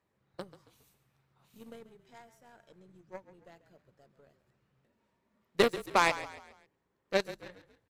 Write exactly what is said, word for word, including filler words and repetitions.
You made me pass out, and then you woke me back up with that breath. There's a spider. There's a